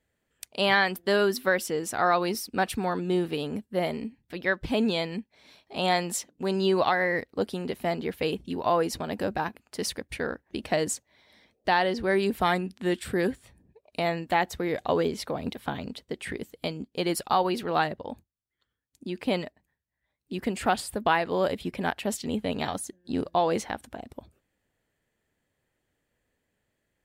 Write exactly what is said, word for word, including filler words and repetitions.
And those verses are always much more moving than your opinion. And when you are looking to defend your faith, you always want to go back to Scripture, because that is where you find the truth. And that's where you're always going to find the truth. And it is always reliable. You can you can trust the Bible. If you cannot trust anything else, you always have the Bible.